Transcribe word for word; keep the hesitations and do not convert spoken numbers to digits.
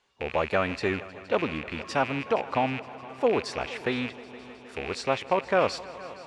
or by going to wptavern.com forward slash feed forward slash podcast.